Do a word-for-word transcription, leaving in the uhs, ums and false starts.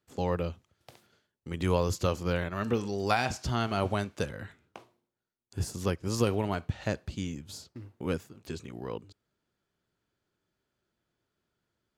Florida. And we do all this stuff there. And I remember the last time I went there, this is like this is like one of my pet peeves mm-hmm. with Disney World.